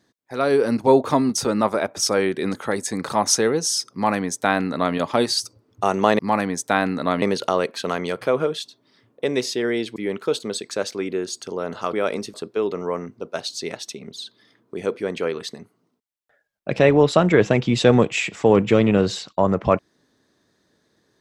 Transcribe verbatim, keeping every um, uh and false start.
Hello and welcome to another episode in the Creating Cast series. My name is Dan and I'm your host. And my, my name is Dan and my name is Alex and I'm your co-host. In this series, we interview customer success leaders to learn how we are interviewed to build and run the best C S teams. We hope you enjoy listening. Okay, well, Sandra, thank you so much for joining us on the pod.